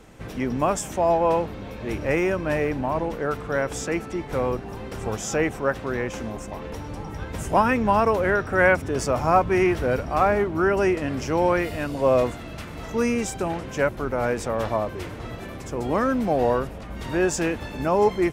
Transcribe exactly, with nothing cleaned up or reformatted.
You must follow the A M A Model Aircraft Safety Code for safe recreational flying. Flying model aircraft is a hobby that I really enjoy and love. Please don't jeopardize our hobby. To learn more, visit know